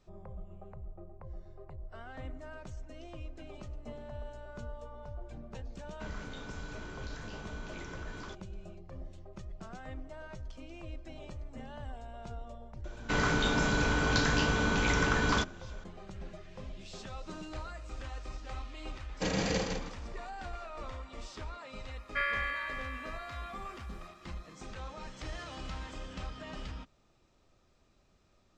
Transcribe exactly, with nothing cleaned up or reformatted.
I'm not sleeping now. The darkness I'm not keeping now. You show the lights that stop me. Stone, you shine it when I'm alone. And so I tell myself that